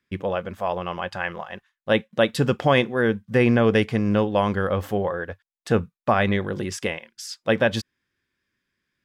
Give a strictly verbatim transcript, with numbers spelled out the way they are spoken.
people I've been following on my timeline. Like, like to the point where they know they can no longer afford to buy new release games. Like that just